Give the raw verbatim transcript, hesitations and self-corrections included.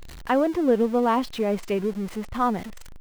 I went to Littleville last year. I stayed with Missus Thomas.